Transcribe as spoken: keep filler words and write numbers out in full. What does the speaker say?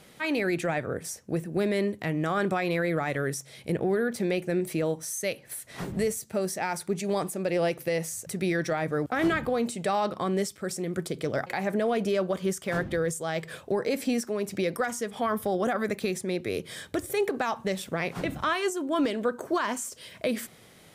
binary drivers with women and non-binary riders in order to make them feel safe. This post asked, would you want somebody like this to be your driver? I'm not going to dog on this person in particular. I have no idea what his character is like, or if he's going to be aggressive, harmful, whatever the case may be. But think about this, right? If I as a woman request a